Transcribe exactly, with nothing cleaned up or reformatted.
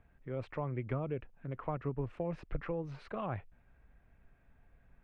You are strongly guarded, and a quadruple force patrols the sky.